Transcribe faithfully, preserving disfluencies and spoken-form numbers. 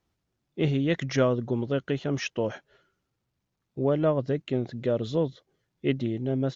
Ihi yak ǧǧiɣ deg umḍiq-ik amecṭuḥ, walaɣ dakken tgerrzeḍ, i d-yenna Mass Jones.